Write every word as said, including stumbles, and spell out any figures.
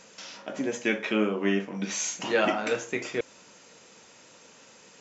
I think let's steer clear away from this topic. Yeah, let's stay clear.